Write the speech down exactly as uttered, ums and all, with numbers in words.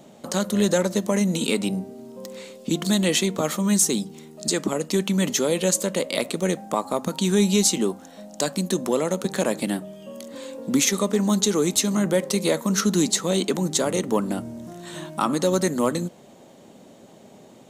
মাথা তুলে দাঁড়াতে পারেননি এদিন। হিটম্যানের সেই পারফরমেন্সেই যে ভারতীয় টিমের জয়ের রাস্তাটা একেবারে পাকাপাকি হয়ে গিয়েছিল তা কিন্তু বলার অপেক্ষা রাখে না। বিশ্বকাপের মঞ্চে রোহিত শর্মার ব্যাট থেকে এখন শুধুই ছয় এবং চারের বন্যা। আহমেদাবাদের নরেন্দ্র